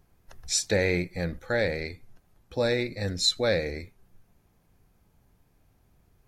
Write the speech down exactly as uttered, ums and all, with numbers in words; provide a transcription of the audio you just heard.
Stay and pray, play and sway.